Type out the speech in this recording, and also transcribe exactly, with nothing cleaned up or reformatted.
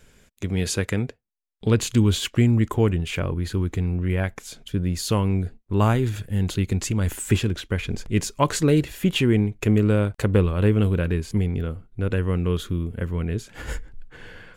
Give me a second. Let's do a screen recording, shall we? So we can react to the song live and so you can see my facial expressions. It's Oxlade featuring Camila Cabello. I don't even know who that is. I mean, you know, not everyone knows who everyone is.